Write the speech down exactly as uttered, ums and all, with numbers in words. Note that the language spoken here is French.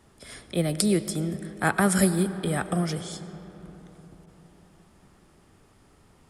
et la guillotine à Avrillé et à Angers.